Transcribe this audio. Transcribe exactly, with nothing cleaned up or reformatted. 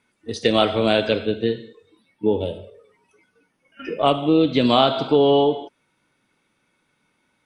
इस्तेमाल फरमाया करते थे, वो है। तो अब जमात को